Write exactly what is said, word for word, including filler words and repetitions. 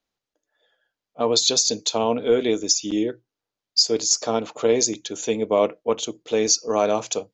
I was just in town earlier this year, so it is kind of crazy to think about what took place right after.